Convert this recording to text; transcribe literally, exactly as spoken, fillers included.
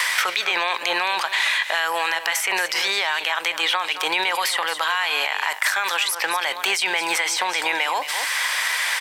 phobie des, mon- des nombres, euh, où on a passé notre vie à regarder des gens avec des numéros sur le bras et à craindre justement la déshumanisation des numéros.